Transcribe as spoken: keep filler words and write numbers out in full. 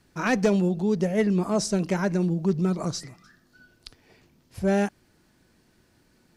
عدم وجود علم أصلا كعدم وجود مال أصلا. ف